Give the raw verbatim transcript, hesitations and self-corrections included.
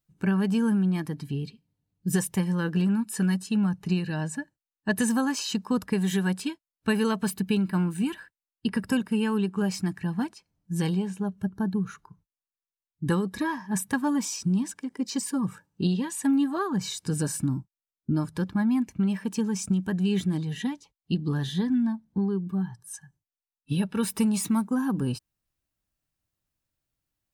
проводила меня до двери, заставила оглянуться на Тима три раза, отозвалась щекоткой в животе, повела по ступенькам вверх, и как только я улеглась на кровать, залезла под подушку. До утра оставалось несколько часов, и я сомневалась, что засну. Но в тот момент мне хотелось неподвижно лежать и блаженно улыбаться. Я просто не смогла бы